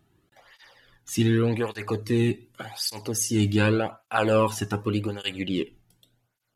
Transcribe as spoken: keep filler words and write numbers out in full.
Si les longueurs des côtés sont aussi égales, alors c'est un polygone régulier.